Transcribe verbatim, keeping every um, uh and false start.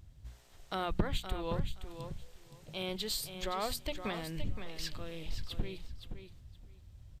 uh, brush tool, uh, brush tool and just and draw just a stick man, basically. It's pretty, it's pretty